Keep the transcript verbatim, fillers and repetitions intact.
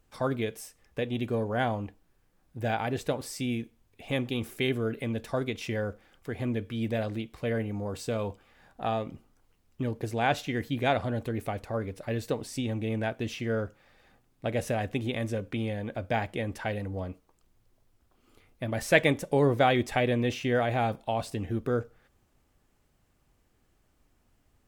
targets that need to go around that I just don't see him getting favored in the target share for him to be that elite player anymore. So, um, you know, because last year he got one hundred thirty-five targets. I just don't see him getting that this year. Like I said, I think he ends up being a back end tight end one. And my second overvalued tight end this year, I have Austin Hooper.